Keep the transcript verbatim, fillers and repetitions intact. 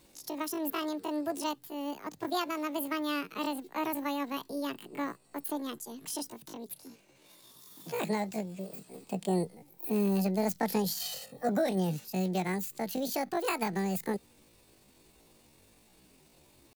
Czy waszym zdaniem ten budżet y, odpowiada na wyzwania roz- rozwojowe i jak go oceniacie? Krzysztof Trawicki. Tak, no to takie, y, żeby rozpocząć ogólnie rzecz biorąc, to oczywiście odpowiada, bo jest kon-